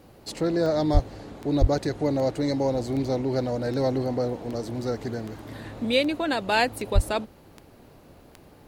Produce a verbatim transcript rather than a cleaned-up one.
Australia, ama una bahati ya kuwa na watu wengi ambao wanazungumza lugha na wanaelewa lugha ambayo unazungumza ya Kilembe? Mimi niko na bahati kwa sababu